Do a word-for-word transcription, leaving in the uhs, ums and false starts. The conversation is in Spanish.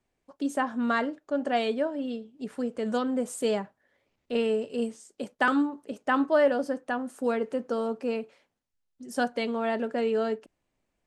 pisas mal contra ellos y, y fuiste donde sea. Eh, es, es tan, es tan poderoso, es tan fuerte todo que sostengo ahora lo que digo de